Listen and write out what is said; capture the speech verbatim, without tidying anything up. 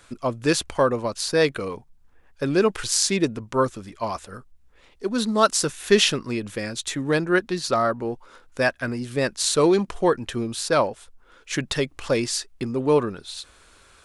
of this part of Otsego, a little preceded the birth of the author, it was not sufficiently advanced to render it desirable that an event so important to himself should take place in the wilderness.